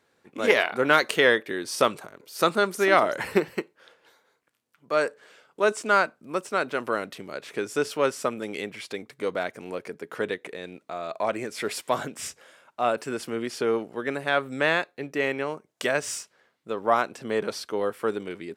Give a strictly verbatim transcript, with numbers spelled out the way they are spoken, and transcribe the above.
Like, yeah. They're not characters sometimes. Sometimes they sometimes. are. But let's not let's not jump around too much, because this was something interesting to go back and look at the critic and uh, audience response uh, to this movie. So we're going to have Matt and Daniel guess the Rotten Tomatoes score for the movie.